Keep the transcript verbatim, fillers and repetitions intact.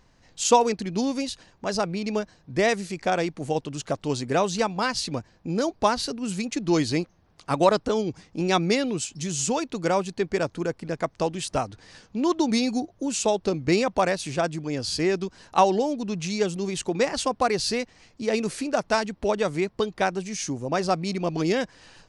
Sol entre nuvens, mas a mínima deve ficar aí por volta dos quatorze graus e a máxima não passa dos vinte e dois, hein? Agora estão em a menos dezoito graus de temperatura aqui na capital do estado. No domingo, o sol também aparece já de manhã cedo. Ao longo do dia, as nuvens começam a aparecer e aí no fim da tarde pode haver pancadas de chuva. Mas a mínima amanhã